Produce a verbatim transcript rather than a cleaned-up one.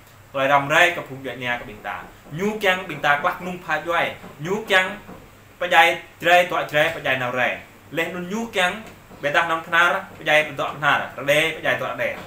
rồi làm râyกับภูมิญากับบินตายูจังบินตากลักนุ่งพาย่อยยูจังปัจจัยเจริญตัวเจริญปัจจัยนาแรงเล่นนุ่นยูจังเบต้าน้องขนาดปัจจัยเป็นตัวขนาดระเดปัจจัยตัวระเด